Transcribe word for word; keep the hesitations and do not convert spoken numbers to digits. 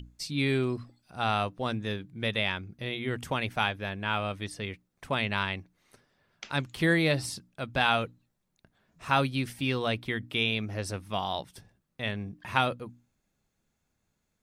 you uh, won the Mid-Am. You were twenty-five then. Now, obviously, you're twenty-nine. I'm curious about how you feel like your game has evolved and how